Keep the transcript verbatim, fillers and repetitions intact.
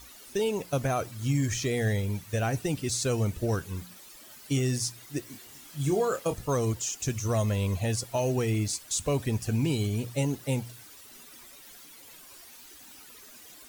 thing about you sharing that I think is so important is that your approach to drumming has always spoken to me, and and